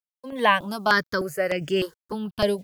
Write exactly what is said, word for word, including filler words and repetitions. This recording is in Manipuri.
ꯂꯥꯛꯅꯕ ꯇꯧꯖꯔꯒꯦ꯫ ꯄꯨꯡ ꯇꯔꯨꯛ